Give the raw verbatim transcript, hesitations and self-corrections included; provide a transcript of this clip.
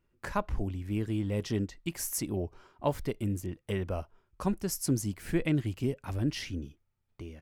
Kap Oliveri Legend X C O auf der Insel Elba kommt es zum Sieg für Enrique Avancini. Der